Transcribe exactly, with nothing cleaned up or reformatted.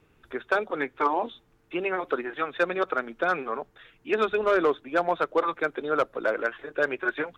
que están conectados tienen autorización, se han venido tramitando, ¿no? Y eso es uno de los, digamos, acuerdos que han tenido la, la, la Junta de Administración